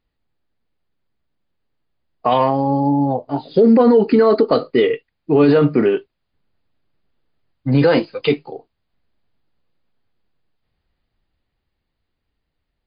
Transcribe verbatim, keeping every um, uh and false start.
あーあ、本場の沖縄とかって、ゴーヤチャンプル苦いんですか結構？